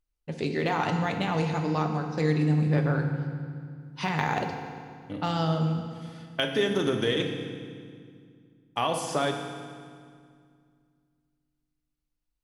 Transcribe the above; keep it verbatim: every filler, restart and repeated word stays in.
to figure it out. And right now we have a lot more clarity than we've ever had. Yeah. Um, At the end of the day, outside